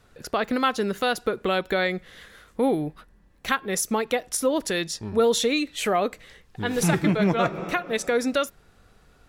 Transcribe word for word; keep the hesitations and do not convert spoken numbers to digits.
But I can imagine the first book blurb going, ooh, Katniss might get slaughtered. Mm. Will she? Shrug. And the second book, like, Katniss goes and does...